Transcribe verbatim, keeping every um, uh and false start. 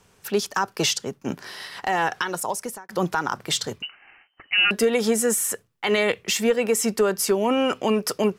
Pflicht abgestritten, äh, anders ausgesagt und dann abgestritten. Natürlich ist es eine schwierige Situation und, und